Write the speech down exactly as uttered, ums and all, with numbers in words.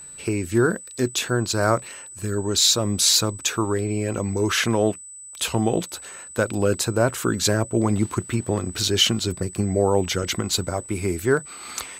behavior. It turns out there was some subterranean emotional tumult that led to that. For example, when you put people in positions of making moral judgments about behavior,